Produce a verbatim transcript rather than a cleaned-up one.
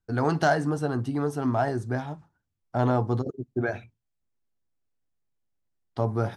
لو انت عايز مثلا تيجي مثلا معايا سباحة، انا بدرب سباحة. طب